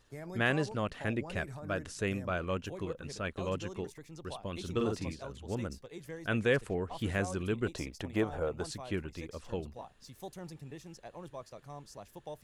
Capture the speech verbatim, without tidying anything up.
Man is not handicapped by the same biological and psychological responsibilities as woman, and therefore he has the liberty to give her the security of home.